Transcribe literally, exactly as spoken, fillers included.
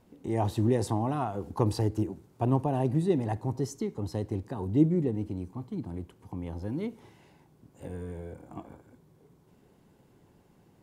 Et alors, si vous voulez, à ce moment-là, comme ça a été, pas non pas la récuser, mais la contester, comme ça a été le cas au début de la mécanique quantique, dans les toutes premières années, euh,